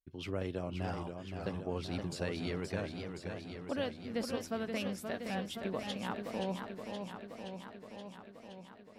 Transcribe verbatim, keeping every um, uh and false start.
people's radar now than it was even, say, a year ago. What are the sorts of other things that firms should be watching out for?